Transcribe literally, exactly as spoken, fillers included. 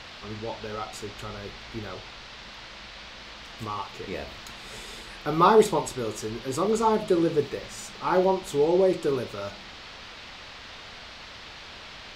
and what they're actually trying to, you know, market. Yeah. And my responsibility, as long as I've delivered this, I want to always deliver